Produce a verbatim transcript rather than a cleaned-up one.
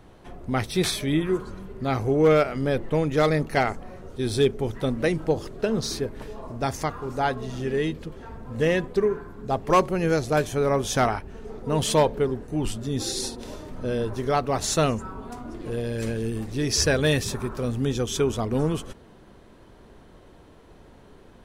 Martins Filho, na rua Meton de Alencar. Dizer, portanto, da importância da Faculdade de Direito dentro da própria Universidade Federal do Ceará. Não só pelo curso de, de graduação, de excelência que transmite aos seus alunos,